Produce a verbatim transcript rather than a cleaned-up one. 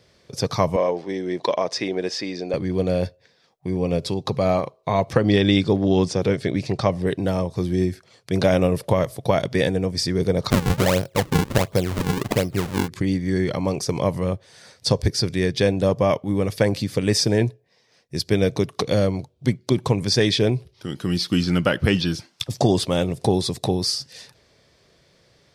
to cover. We we've got our team of the season that we wanna we wanna talk about. Our Premier League awards. I don't think we can cover it now because we've been going on for quite for quite a bit, and then obviously we're gonna cover the F A Cup and Champions League preview amongst some other topics of the agenda. But we want to thank you for listening. It's been a good, um, big, good conversation. Can we, can we squeeze in the back pages? Of course, man. Of course, of course.